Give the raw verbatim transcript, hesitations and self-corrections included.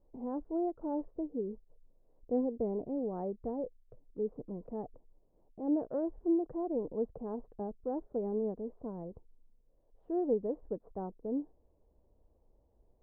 Halfway across the heath there had been a wide dike recently cut, and the earth from the cutting was cast up roughly on the other side. Surely this would stop them.